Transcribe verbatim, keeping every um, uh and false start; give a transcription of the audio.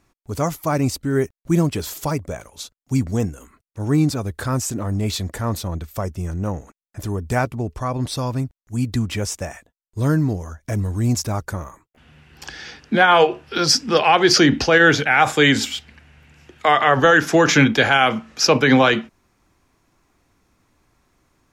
With our fighting spirit, we don't just fight battles, we win them. Marines are the constant our nation counts on to fight the unknown. And through adaptable problem solving, we do just that. Learn more at marines dot com. Now, obviously, players, athletes are, are very fortunate to have something like